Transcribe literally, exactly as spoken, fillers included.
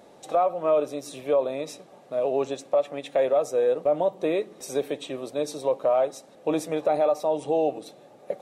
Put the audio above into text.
Mostravam maiores índices de violência, né? Hoje eles praticamente caíram a zero. Vai manter esses efetivos nesses locais. Polícia Militar em relação aos roubos.